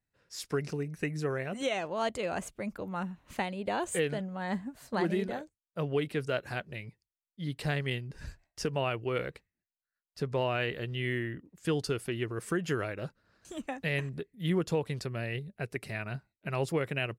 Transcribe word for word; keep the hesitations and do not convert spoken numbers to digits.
sprinkling things around? Yeah, well, I do. I sprinkle my fanny dust and, and my flanny dust. A week of that happening, you came in to my work to buy a new filter for your refrigerator, yeah. and you were talking to me at the counter, and I was working out a